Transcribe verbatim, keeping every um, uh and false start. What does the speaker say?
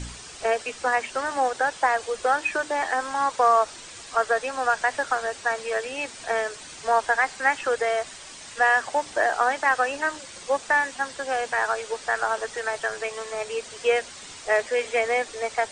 بیست و هشتم مرداد برگزار شده، اما با آزادی موقت خانم اسفندیاری موافقت نشده و خب آقای بقایی هم گفتن، همونطور که آقای بقایی گفتن و حالا توی مجامع بین‌المللی دیگه توی ژنو نشست